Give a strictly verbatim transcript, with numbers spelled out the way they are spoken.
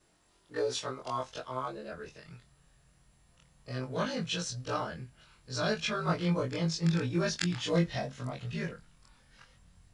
goes from off to on and everything. And what I've just done is I've turned my Game Boy Advance into a U S B joypad for my computer.